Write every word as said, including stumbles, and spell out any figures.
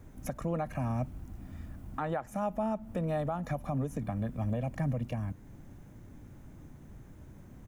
สักครู่นะครับอยากทราบว่าเป็นไงบ้างครับความรู้สึกหลังหลังได้รับการบริการ